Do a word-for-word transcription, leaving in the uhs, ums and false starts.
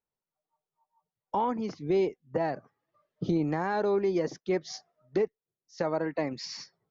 On his way there, he narrowly escapes death several times.